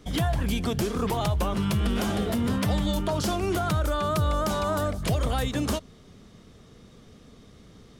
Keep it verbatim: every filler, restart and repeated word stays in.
Ерги күдір бабам, ұлытау шыңдары, торғайдың